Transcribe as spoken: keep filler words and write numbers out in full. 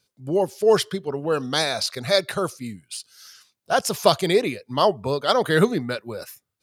wore, forced people to wear masks and had curfews. That's a fucking idiot in my book. I don't care who he met with.